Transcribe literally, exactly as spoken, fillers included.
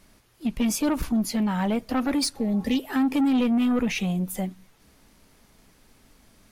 Il pensiero funzionale trova riscontri anche nelle neuroscienze.